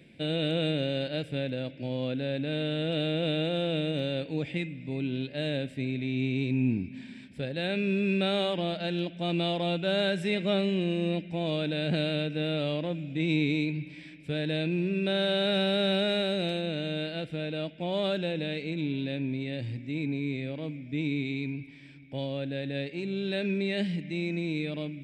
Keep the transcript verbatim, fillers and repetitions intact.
أفل قال لا أحب الآفلين فلما رأى القمر بازغا قال هذا ربي فلما أفل قال لئن لم يهدني ربي قال لئن لم يهدني ربي